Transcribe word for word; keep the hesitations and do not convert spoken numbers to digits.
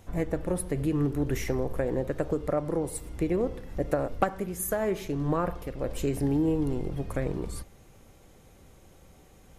Это просто гимн будущему Украины. Это такой проброс вперед. Это потрясающий маркер вообще изменений в Украине.